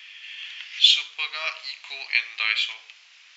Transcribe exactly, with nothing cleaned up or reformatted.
スープがいく円ダイソー